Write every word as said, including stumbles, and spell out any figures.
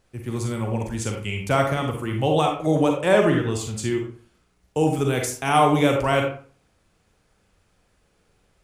if you're listening on ten thirty-seven game dot com, the free mobile app, or whatever you're listening to over the next hour. We got Brad